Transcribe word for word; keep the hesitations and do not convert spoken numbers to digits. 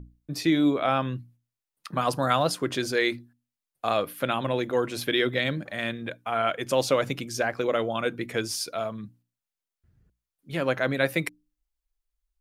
into um, Miles Morales, which is a uh, phenomenally gorgeous video game. And uh, it's also, I think, exactly what I wanted because, um, yeah, like, I mean, I think